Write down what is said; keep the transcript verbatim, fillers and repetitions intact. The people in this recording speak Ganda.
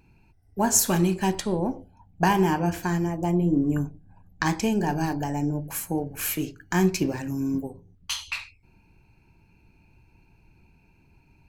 Wasswa ne Kato baana abafaanagana ennyo ate nga baagala n'okufa obufi anti balongo.